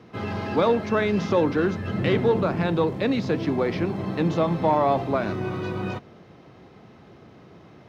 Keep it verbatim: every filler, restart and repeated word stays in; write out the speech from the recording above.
Well-trained soldiers able to handle any situation in some far-off land.